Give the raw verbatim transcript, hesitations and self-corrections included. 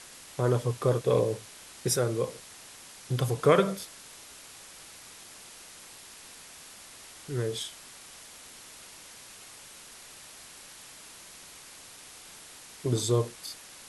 انا فكرت اه. اسأل بقى. انت فكرت؟ ماشي. بالظبط.